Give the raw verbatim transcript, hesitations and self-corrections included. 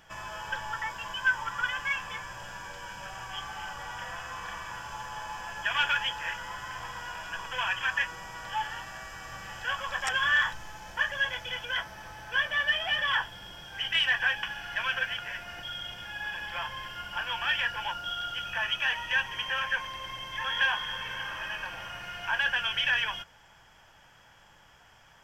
あなたの未来を